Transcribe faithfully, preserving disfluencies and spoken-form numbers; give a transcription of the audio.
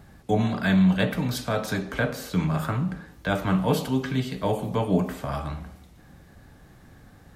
Um einem Rettungsfahrzeug Platz zu machen, darf man ausdrücklich auch über Rot fahren.